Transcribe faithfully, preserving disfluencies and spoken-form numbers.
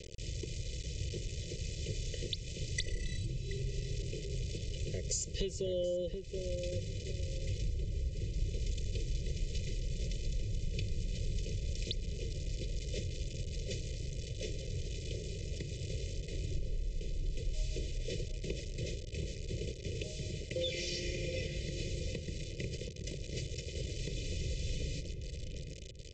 X-Pizzle.